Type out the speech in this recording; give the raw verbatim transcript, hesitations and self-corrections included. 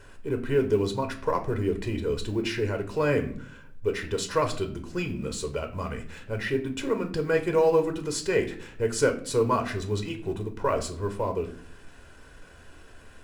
It appeared there was much property of Tito's to which she had a claim, but she distrusted the cleanness of that money, and she had determined to make it all over to the state, except so much as was equal to the price of her father.